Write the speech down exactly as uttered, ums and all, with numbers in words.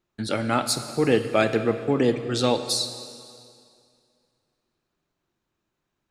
are not supported by the reported results.